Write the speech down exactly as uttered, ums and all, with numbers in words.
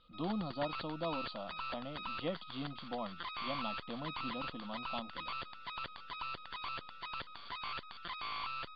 दोन हजार चौदा वर्सा ताणें जेट जेम्स बॉन्ड ह्या नाट्यमय थ्रिलर फिल्मांत काम केलें.